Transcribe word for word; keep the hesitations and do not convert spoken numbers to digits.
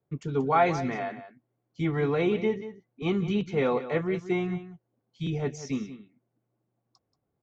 to the wise man, he related in detail everything he had seen.